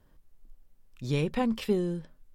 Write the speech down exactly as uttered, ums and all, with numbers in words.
Japankvæde